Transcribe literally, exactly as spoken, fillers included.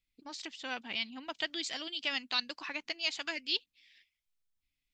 مصر بسببها. يعني هم ابتدوا يسألوني كمان انتوا عندكم حاجات تانية شبه دي.